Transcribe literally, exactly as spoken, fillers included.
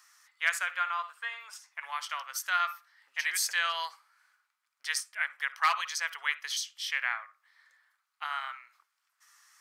Yes, I've done all the things and watched all the stuff, and Juicing. It's still just, I'm going to probably just have to wait this sh- shit out. Um,